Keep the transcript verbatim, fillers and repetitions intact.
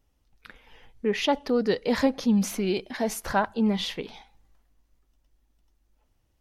Le château de Herrenchiemsee restera inachevé.